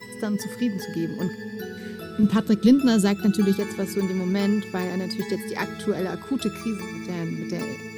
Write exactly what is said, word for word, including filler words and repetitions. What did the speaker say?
dann zufrieden zu geben. Und Patrick Lindner sagt natürlich jetzt was so in dem Moment, weil er natürlich jetzt die aktuelle akute Krise mit der, mit der